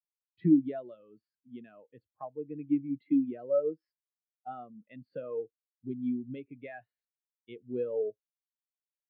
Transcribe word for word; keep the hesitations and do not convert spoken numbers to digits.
two yellows, you know, it's probably going to give you two yellows. Um, and so when you make a guess, it will